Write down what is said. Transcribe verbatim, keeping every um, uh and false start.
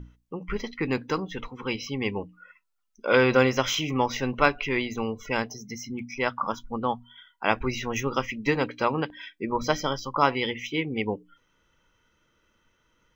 Donc peut-être que Nocturne se trouverait ici, mais bon. Euh, dans les archives, ils mentionnent pas qu'ils ont fait un test d'essai nucléaire correspondant à la position géographique de Nocturne. Mais bon, ça, ça reste encore à vérifier, mais bon.